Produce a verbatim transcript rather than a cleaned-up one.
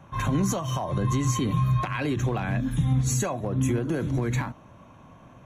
成色好的机器打理出来，效果绝对不会差。